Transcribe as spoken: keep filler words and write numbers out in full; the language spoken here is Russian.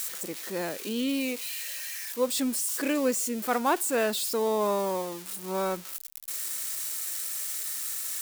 И, в общем, вскрылась информация, что в